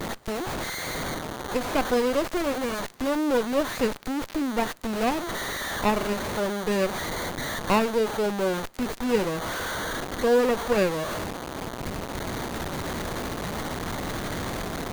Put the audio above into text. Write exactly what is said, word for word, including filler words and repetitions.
esta poderosa revelación me dio Jesús sin vacilar a responder algo como, si quiero, todo lo puedo.